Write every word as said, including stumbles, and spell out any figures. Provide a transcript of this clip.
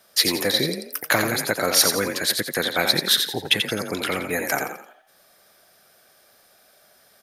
Síntesi, cal destacar els següents aspectes bàsics objecte de control ambiental.